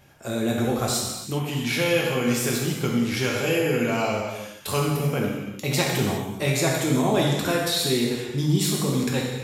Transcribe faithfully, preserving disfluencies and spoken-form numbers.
euh, la bureaucratie. Donc il gère les États-Unis comme il gérerait la Trump Company. Exactement, exactement, et il traite ses ministres comme il traite